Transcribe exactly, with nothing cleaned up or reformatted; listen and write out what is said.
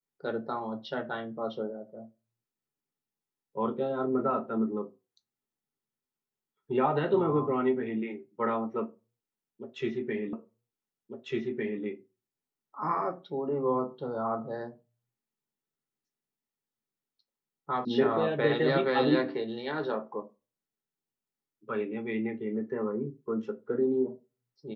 करता हूँ, अच्छा टाइम पास हो जाता है। और क्या यार, मजा आता है मतलब। याद है तुम्हें कोई हाँ। पुरानी पहेली, बड़ा मतलब अच्छी सी पहेली, अच्छी सी पहेली? हाँ, थोड़ी बहुत तो याद है। अच्छा, मेरे को यार जैसे पहेलियाँ अभी अभी पहेलियाँ खेलनी है आज आपको? पहेलियां पहेलियां खेल लेते हैं भाई, कोई चक्कर ही नहीं है।